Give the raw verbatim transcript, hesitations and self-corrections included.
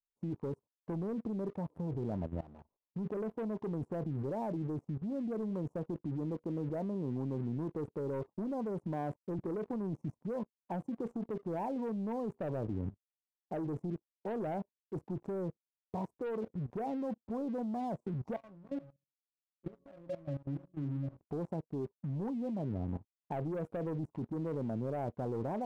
Hijos, tomé el primer café de la mañana. Mi teléfono comenzó a vibrar y decidí enviar un mensaje pidiendo que me llamen en unos minutos, pero una vez más el teléfono insistió, así que supe que algo no estaba bien. Al decir hola, escuché, pastor, ya no puedo más, ya no. Esa era mi esposa que muy de mañana había estado discutiendo de manera acalorada